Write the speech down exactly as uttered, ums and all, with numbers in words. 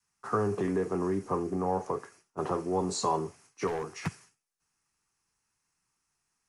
currently live in Ripon, Norfolk, and have one son, George.